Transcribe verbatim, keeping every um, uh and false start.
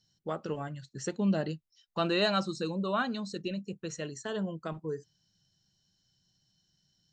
cuatro años de secundaria. Cuando llegan a su segundo año, se tienen que especializar en un campo de